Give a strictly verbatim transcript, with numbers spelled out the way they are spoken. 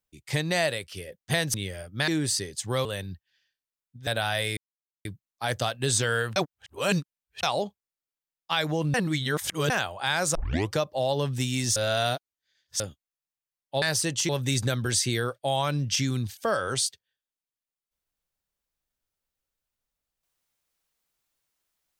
Connecticut, Pennsylvania, Massachusetts, Rhode Island that I I thought deserved one. Well, I will end your now as I look up all of these uh all Massachusetts of these numbers here on June first.